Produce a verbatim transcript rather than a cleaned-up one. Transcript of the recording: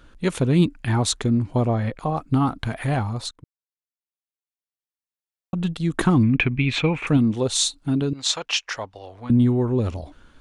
if it ain't askin' what I ought not to ask, how did you come to be so friendless and in such trouble when you were little?